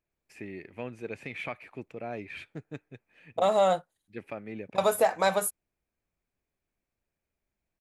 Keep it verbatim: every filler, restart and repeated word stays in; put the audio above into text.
se, vamos dizer assim, choques culturais Aham. de família para Mas você, família. mas você